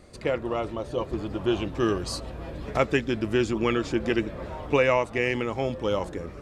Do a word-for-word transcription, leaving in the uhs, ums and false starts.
Categorize myself as a division purist. I think the division winner should get a playoff game and a home playoff game.